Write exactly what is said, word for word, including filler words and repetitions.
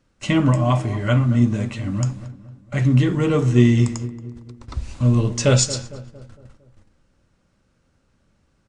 camera off of here. I don't need that camera. I can get rid of the a little test